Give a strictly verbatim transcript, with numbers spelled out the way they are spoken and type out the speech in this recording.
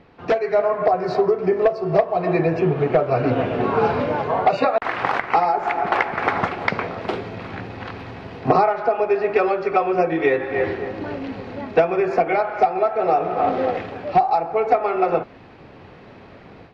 त्या ठिकाणाहून पाणी सोडून लिमला सुद्धा पाणी देण्याची भूमिका झाली. अशा आज महाराष्ट्रामध्ये जी कॅनॉलची कामं झालेली आहेत त्यामध्ये सगळ्यात चांगला कॅनॉल हा आरफळचा मानला जातो.